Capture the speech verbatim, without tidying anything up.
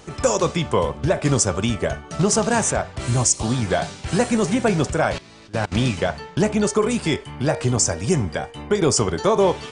Todo tipo, la que nos abriga, nos abraza, nos cuida, la que nos lleva y nos trae, la amiga, la que nos corrige, la que nos alienta, pero sobre todo,